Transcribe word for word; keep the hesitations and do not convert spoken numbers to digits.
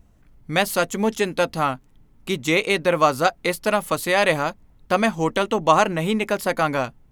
ਮੈਂ ਸੱਚਮੁੱਚ ਚਿੰਤਤ ਹਾਂ ਕਿ ਜੇ ਇਹ ਦਰਵਾਜ਼ਾ ਇਸ ਤਰ੍ਹਾਂ ਫਸਿਆ ਰਿਹਾ ਤਾਂ ਮੈਂ ਹੋਟਲ ਤੋਂ ਬਾਹਰ ਨਹੀਂ ਨਿਕਲ ਸਕਾਂਗਾ।